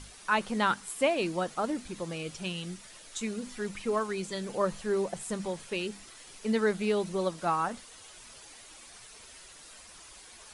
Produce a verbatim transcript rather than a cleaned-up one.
I cannot say what other people may attain to through pure reason or through a simple faith in the revealed will of God.